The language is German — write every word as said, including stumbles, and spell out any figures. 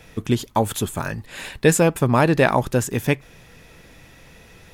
wirklich aufzufallen. Deshalb vermeidet er auch das Effekt